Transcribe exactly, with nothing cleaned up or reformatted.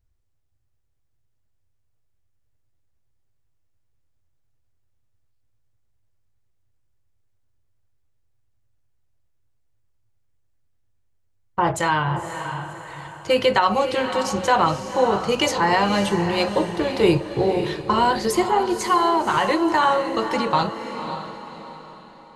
맞아. 되게 나무들도 진짜 많고 되게 다양한 종류의 꽃들도 있고 아, 그래서 세상이 참 아름다운 것들이 많고